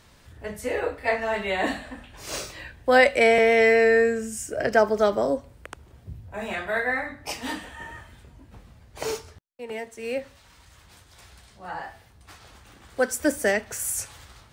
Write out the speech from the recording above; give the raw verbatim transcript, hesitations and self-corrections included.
A toque? I have no idea. What is a double-double? A hamburger? Hey, Nancy. What? What's the six?